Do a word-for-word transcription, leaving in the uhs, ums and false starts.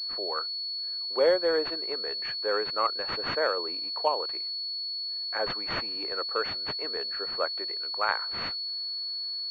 four. Where there is an image, there is not necessarily equality, as we see in a person's image reflected in a glass.